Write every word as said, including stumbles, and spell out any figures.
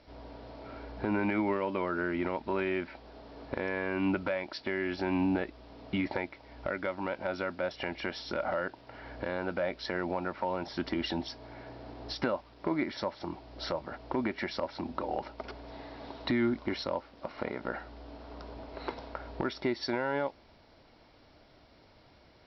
in the New World Order. You don't believe in the banksters, and that you think our government has our best interests at heart, and the banks are wonderful institutions. Still, go get yourself some silver. Go get yourself some gold. Do yourself a favor. Worst case scenario,